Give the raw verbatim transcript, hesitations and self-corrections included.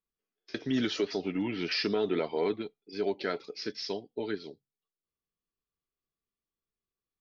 sept mille soixante-douze chemin de la Rode, zéro quatre, sept cents Oraison